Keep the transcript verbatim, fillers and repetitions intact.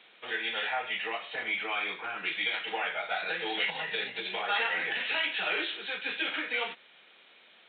You know, how do you dry, semi-dry your cranberries? You don't have to worry about that. That's all the, the, the spice. Now, potatoes, so just do a quick thing on